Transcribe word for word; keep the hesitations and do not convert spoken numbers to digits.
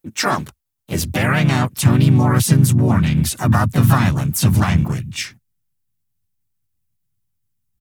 Trump is bearing out Toni Morrison's warnings about the violence of language.